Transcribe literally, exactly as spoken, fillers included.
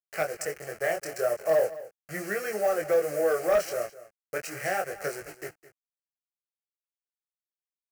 kind of taken advantage of. Oh, you really want to go to war with Russia, but you haven't, because if, if